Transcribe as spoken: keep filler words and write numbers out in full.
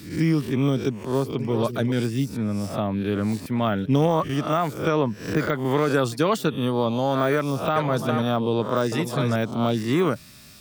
ну, это просто было омерзительно, на самом деле, максимально. Но Вьетнам в целом, ты как бы вроде ждешь от него, но, наверное, самое для меня было поразительно — это Мальдивы.